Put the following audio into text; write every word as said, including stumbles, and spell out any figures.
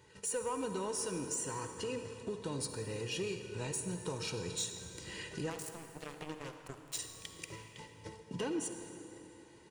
Sa vama do osam sati u tonskoj režiji Vesna Tošović. Ja sam Danas